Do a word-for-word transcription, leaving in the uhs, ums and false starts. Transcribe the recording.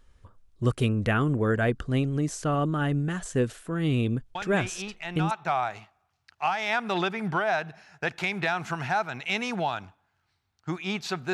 Looking downward, I plainly saw my massive frame dressed in... One may eat and not die. I am the living bread that came down from heaven. Anyone who eats of this